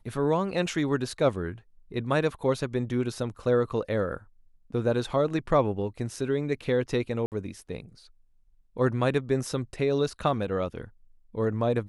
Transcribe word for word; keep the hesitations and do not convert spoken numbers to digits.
If a wrong entry were discovered, it might of course have been due to some clerical error, though that is hardly probable considering the care taken over these things. Or it might have been some tailless comet or other, or it might have